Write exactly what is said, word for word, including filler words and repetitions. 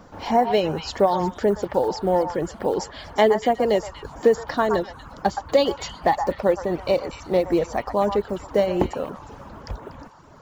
having strong principles, moral principles. And the second is this kind of a state that the person is, maybe a psychological state or